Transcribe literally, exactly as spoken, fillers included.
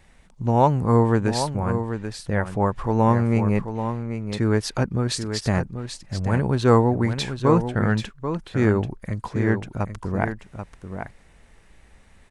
long over this long one, over this therefore one, prolonging, therefore it, prolonging it to its utmost, to extent. Its utmost extent. And when it was over, and we both over, turned, both turned to and cleared, up, and the cleared up the wreck.